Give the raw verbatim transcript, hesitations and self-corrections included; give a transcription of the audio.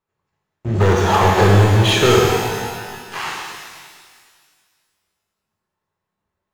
But how can we be sure?